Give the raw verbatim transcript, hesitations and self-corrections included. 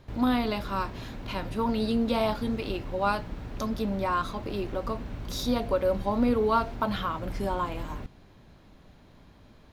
ไม่เลยค่ะแถมช่วงนี้ยิ่งแย่ขึ้นไปอีกเพราะว่าต้องกินยาเข้าไปอีกแล้วก็เครียดกว่าเดิมเพราะไม่รู้ว่าปัญหามันคืออะไรอะค่ะ